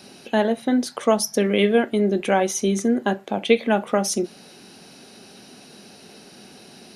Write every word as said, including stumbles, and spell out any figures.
Elephants cross the river in the dry season at particular crossings.